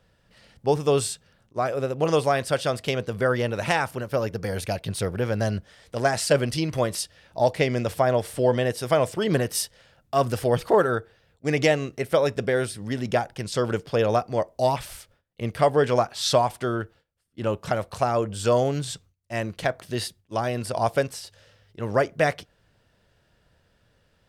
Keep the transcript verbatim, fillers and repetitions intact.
Both of those, one of those Lions touchdowns came at the very end of the half when it felt like the Bears got conservative. And then the last seventeen points all came in the final four minutes, the final three minutes of the fourth quarter, when again, it felt like the Bears really got conservative, played a lot more off in coverage, a lot softer, you know, kind of cloud zones, and kept this Lions offense, you know, right back